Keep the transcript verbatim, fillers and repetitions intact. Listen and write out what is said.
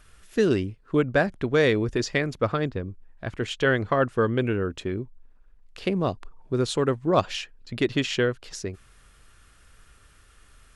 Philly, who had backed away with his hands behind him after staring hard for a minute or two, came up with a sort of rush to get his share of kissing.